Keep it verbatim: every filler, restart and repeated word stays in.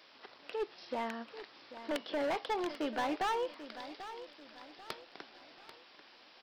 Good job. Good job. Look, Kara, can you say bye-bye? Say bye-bye. Say bye-bye.